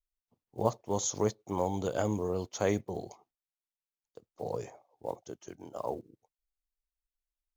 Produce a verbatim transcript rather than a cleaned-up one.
What was written on the emerald table? The boy wanted to know.